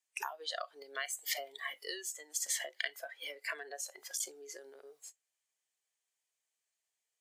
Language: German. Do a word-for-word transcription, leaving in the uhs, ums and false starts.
glaube ich, auch in den meisten Fällen halt ist, dann ist das halt einfach, hier kann man das einfach sehen wie so eine